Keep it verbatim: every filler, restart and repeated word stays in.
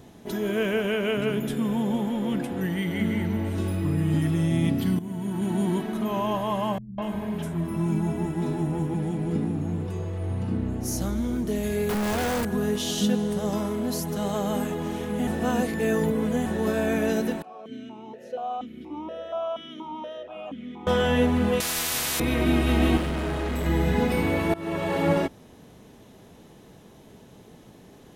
Dare to dream, really do come true. Someday I wish upon a star, if I only were the clouds of behind me.